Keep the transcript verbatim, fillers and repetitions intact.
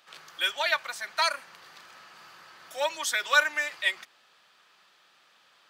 Les voy a presentar cómo se duerme en